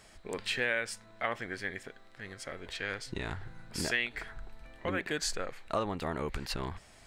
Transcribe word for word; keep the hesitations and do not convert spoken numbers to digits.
Little chest. I don't think there's anything inside the chest. Yeah. Sink. No. All that good stuff. Other ones aren't open, so